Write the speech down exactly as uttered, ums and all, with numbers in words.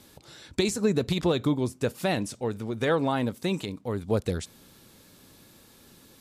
Basically, the people at Google's defense or the, their line of thinking or what they're